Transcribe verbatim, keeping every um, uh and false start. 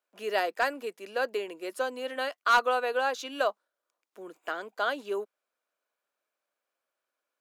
गिरायकान घेतिल्लो देणगेचो निर्णय आगळो वेगळो आशिल्लो, पूण तांकां येव